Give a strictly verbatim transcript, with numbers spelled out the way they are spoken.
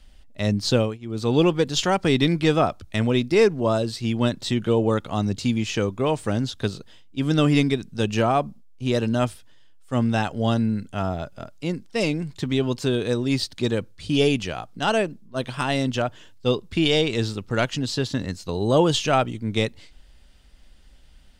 And so he was a little bit distraught, but he didn't give up. And what he did was he went to go work on the T V show Girlfriends, because even though he didn't get the job, he had enough from that one uh, in thing to be able to at least get a P A job. Not a like a high-end job. The P A is the production assistant. It's the lowest job you can get.